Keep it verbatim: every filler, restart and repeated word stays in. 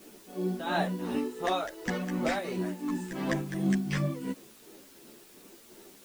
That heart, right.